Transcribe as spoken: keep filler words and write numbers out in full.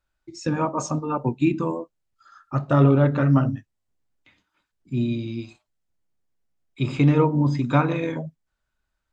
y se me va pasando de a poquito hasta lograr calmarme. Y, y géneros musicales,